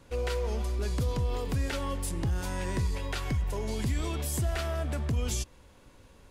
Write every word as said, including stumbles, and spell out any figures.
Let go of it all tonight, or will you decide to push